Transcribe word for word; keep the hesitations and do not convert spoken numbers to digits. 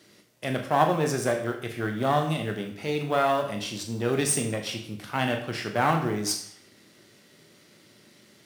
And the problem is, is that you're, if you're young and you're being paid well and she's noticing that she can kind of push your boundaries,